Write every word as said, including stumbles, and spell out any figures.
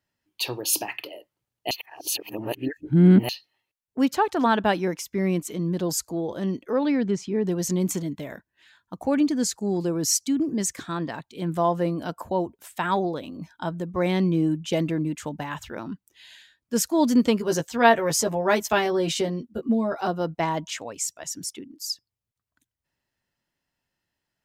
to respect it. We've talked a lot about your experience in middle school, and earlier this year there was an incident there. According to the school, there was student misconduct involving a, quote, fouling of the brand new gender-neutral bathroom. The school didn't think it was a threat or a civil rights violation, but more of a bad choice by some students.